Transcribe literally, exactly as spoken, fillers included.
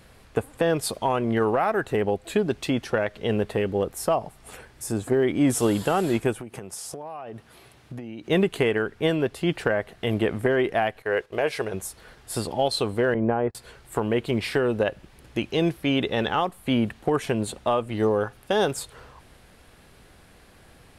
the fence on your router table to the T-track in the table itself. This is very easily done because we can slide the indicator in the T-track and get very accurate measurements. This is also very nice for making sure that the in-feed and out-feed portions of your fence